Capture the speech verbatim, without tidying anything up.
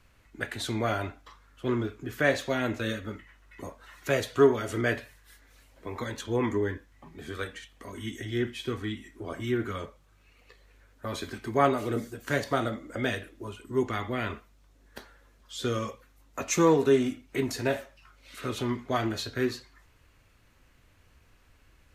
making some wine. It's one of my, my first wines I ever, well, first brew I ever made when I got into home brewing. This was like just about a year, just over a, what, a year ago. And also the, the wine I'm gonna, the first wine I made was rhubarb wine. So I trolled the internet for some wine recipes.